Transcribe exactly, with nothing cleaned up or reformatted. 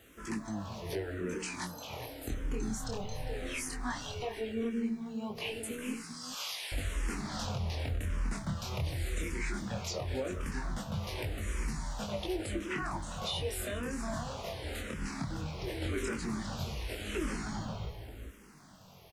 Very rich. But you still like every movement on your okay to you. Take your shirt cuts off. What? I gave two pounds. Is she a sinner? Wait, that's me.